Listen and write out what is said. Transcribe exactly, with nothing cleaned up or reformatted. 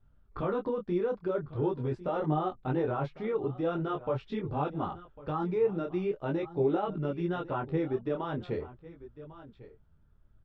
ખડકો તીરથગઢ ધોધ વિસ્તારમાં અને રાષ્ટ્રીય ઉદ્યાનના પશ્ચિમ ભાગમાં કાંગેર નદી અને કોલાબ નદીના કાંઠે વિદ્યમાન છે.